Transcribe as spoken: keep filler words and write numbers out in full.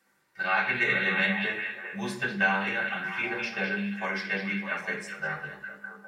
Tragende Elemente mussten daher an vielen Stellen vollständig ersetzt werden.